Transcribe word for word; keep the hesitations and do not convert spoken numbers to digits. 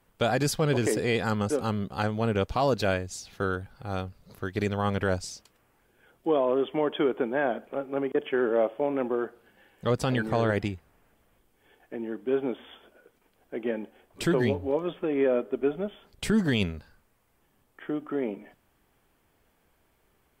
But I just wanted okay. to say I'm a, so, I'm I wanted to apologize for uh, for getting the wrong address. Well, there's more to it than that. Let, let me get your uh, phone number. Oh, it's on your caller your, I D. And your business again. True so Green. What, what was the uh, the business? True Green. True Green.